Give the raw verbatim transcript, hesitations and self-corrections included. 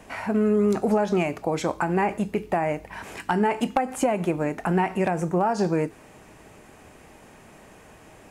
увлажняет кожу, она и питает, она и подтягивает, она и разглаживает.